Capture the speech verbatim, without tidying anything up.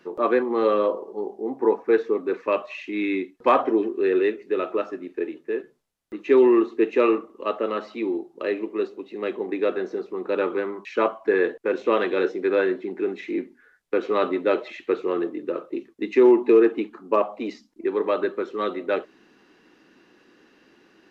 Avem uh, un profesor, de fapt, și patru elevi de la clase diferite. Liceul special Atanasiu, aici lucrurile sunt puțin mai complicate în sensul în care avem șapte persoane care sunt integrate, deci intrând și personal didactic și personal nedidactic. Liceul teoretic Baptist, e vorba de personal didactic.